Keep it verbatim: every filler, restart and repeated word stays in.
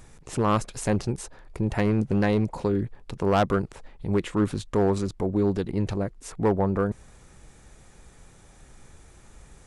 This last sentence contained the name clue to the labyrinth in which Rufus Dawes' bewildered intellects were wandering.